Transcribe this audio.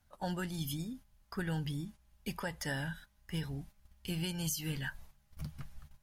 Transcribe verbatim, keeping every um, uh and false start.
en Bolivie, Colombie, Équateur, Pérou et Venezuela.